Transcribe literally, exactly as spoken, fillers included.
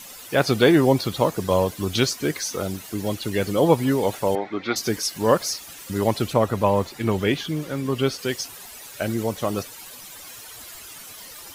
Yeah, today we want to talk about logistics, and we want to get an overview of how logistics works. We want to talk about innovation in logistics, and we want to understand